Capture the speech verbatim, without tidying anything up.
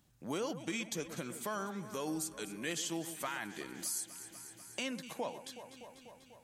will be to confirm those initial findings. End quote.